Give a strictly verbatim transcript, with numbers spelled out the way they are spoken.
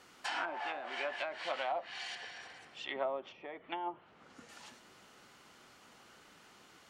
Alright, there, we got that cut out. See how it's shaped now?